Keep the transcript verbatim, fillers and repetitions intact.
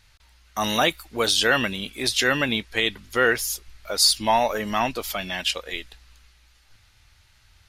Unlike West Germany, East Germany paid Wirth a small amount of financial aid.